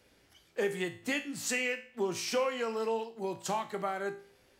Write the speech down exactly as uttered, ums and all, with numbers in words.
If you didn't see it, we'll show you a little. We'll talk about it.